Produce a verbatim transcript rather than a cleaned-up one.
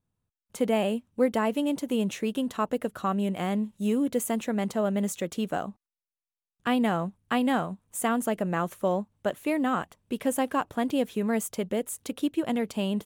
Today, we're diving into the intriguing topic of Commune en un Decentramento Amministrativo. I know, I know, sounds like a mouthful, but fear not, because I've got plenty of humorous tidbits to keep you entertained